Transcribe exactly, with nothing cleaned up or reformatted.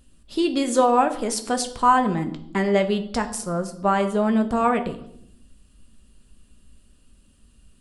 He dissolved his first parliament and levied taxes by his own authority.